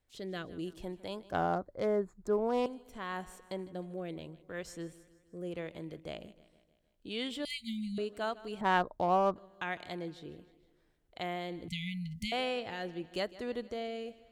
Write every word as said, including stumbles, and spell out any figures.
that we can think of is doing tasks in the morning versus later in the day. Usually, when we wake up, we have all of our energy. And during the day, as we get through the day,